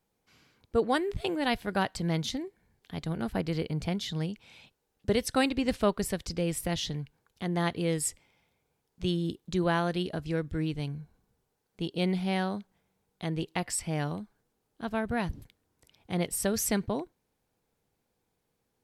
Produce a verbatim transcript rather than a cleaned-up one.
But one thing that I forgot to mention, I don't know if I did it intentionally, but it's going to be the focus of today's session, and that is the duality of your breathing, the inhale and the exhale of our breath. And it's so simple.